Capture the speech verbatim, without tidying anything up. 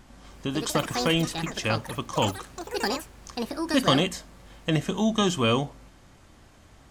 that looks like a framed picture of a cog. Click on it, and if it all goes well, click on it, and if it all goes well,